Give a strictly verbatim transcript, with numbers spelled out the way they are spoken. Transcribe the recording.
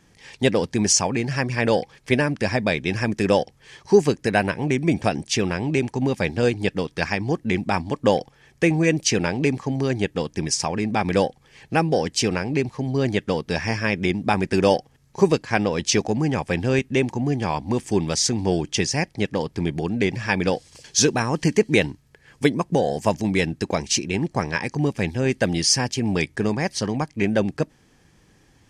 Nhiệt độ từ mười sáu đến hai mươi hai độ, phía Nam từ hai mươi bảy đến hai mươi tư độ. Khu vực từ Đà Nẵng đến Bình Thuận, chiều nắng đêm có mưa vài nơi, nhiệt độ từ hai mươi mốt đến ba mươi mốt độ. Tây Nguyên, chiều nắng đêm không mưa, nhiệt độ từ mười sáu đến ba mươi độ. Nam Bộ, chiều nắng đêm không mưa, nhiệt độ từ hai mươi hai đến ba mươi tư độ. Khu vực Hà Nội, chiều có mưa nhỏ vài nơi, đêm có mưa nhỏ, mưa phùn và sương mù, trời rét, nhiệt độ từ mười bốn đến hai mươi độ. Dự báo thời tiết biển. Vịnh Bắc Bộ và vùng biển từ Quảng Trị đến Quảng Ngãi có mưa vài nơi, tầm nhìn xa trên mười ki lô mét, gió Đông Bắc đến Đông cấp